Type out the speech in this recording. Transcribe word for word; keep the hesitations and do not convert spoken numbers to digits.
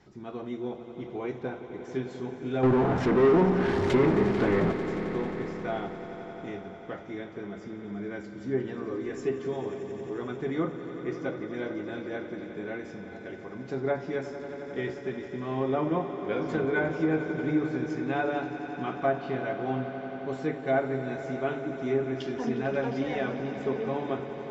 Estimado amigo y poeta excelso Lauro Acevedo, que presentó esta eh, práctica de Marcinio de manera exclusiva, ya no lo habías hecho en el programa anterior, esta primera Bienal de Artes Literarias en Baja California. Muchas gracias, este, mi estimado Lauro. Gracias. Muchas gracias, Ríos Ensenada, Mapache Aragón, José Cárdenas, Iván Gutiérrez, Ensenada Lía, Punto Coma,